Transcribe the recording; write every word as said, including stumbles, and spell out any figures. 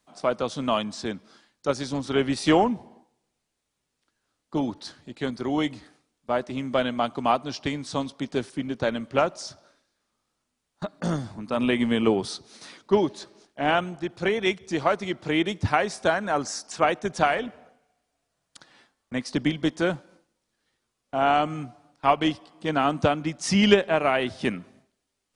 zweitausendneunzehn. Das ist unsere Vision. Gut, ihr könnt ruhig weiterhin bei den Bankomaten stehen, sonst bitte findet einen Platz. Und dann legen wir los. Gut, ähm, die Predigt, die heutige Predigt heißt dann als zweiter Teil, nächste Bild bitte, ähm, habe ich genannt dann die Ziele erreichen.